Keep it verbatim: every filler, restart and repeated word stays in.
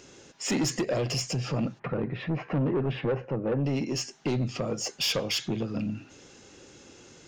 Sie ist die älteste von drei Geschwistern. Ihre Schwester Wendy ist ebenfalls Schauspielerin.